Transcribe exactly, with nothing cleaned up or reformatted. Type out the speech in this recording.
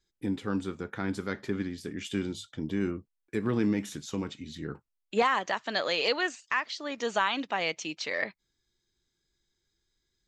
in terms of the kinds of activities that your students can do, it really makes it so much easier. Yeah, definitely. It was actually designed by a teacher.